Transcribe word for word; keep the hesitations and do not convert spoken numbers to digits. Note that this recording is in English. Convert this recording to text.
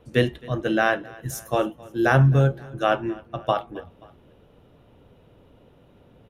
built on the land is called Lambert Garden Apartment.